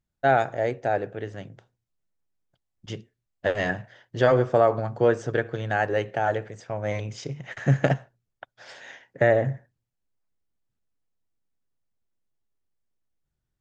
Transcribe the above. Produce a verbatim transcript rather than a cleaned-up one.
Tá, é a Itália, por exemplo. De- é, já ouviu falar alguma coisa sobre a culinária da Itália, principalmente? É,